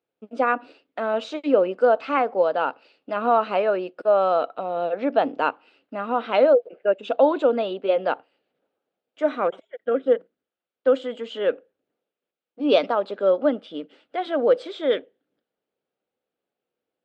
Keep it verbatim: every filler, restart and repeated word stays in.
人家呃是有一个泰国的，然后还有一个呃日本的，然后还有一个就是欧洲那一边的，就好像都是都是就是预言到这个问题。但是我其实